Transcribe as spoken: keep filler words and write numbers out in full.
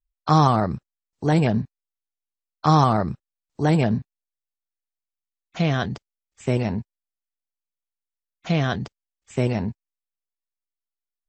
arm, lion, arm, lion. Hand, vingen, hand, vingen.